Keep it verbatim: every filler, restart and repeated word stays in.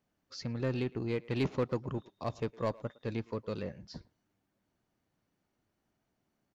similarly to a telephoto group of a proper telephoto lens.